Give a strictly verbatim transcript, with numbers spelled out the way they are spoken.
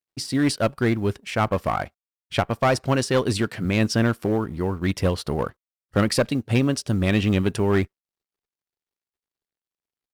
serious upgrade with Shopify. Shopify's point of sale is your command center for your retail store. From accepting payments to managing inventory,